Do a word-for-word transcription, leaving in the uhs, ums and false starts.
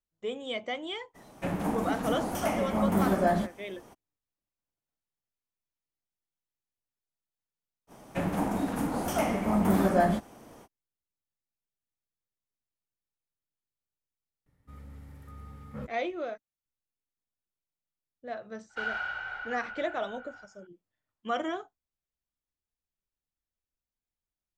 دنيا تانية وبقى خلاص خدت وان بطن على شغالة. ايوه لا بس لا، انا هحكي لك على موقف حصل لي مرة.